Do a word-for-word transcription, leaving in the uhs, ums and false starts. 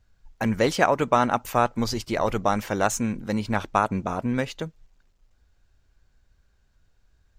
An welcher Autobahnabfahrt muss ich die Autobahn verlassen, wenn ich nach Baden-Baden möchte?